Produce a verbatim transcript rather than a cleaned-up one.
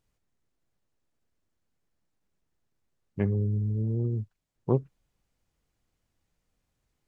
อืมอุ๊ย